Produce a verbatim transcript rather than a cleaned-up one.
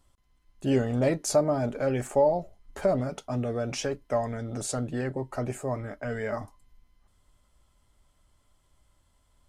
During late summer and early fall, "Kermit" underwent shakedown in the San Diego, California area.